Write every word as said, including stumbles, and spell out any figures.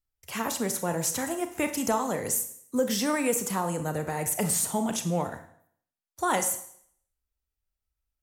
Cashmere sweaters starting at fifty dollars, luxurious Italian leather bags, and so much more. Plus,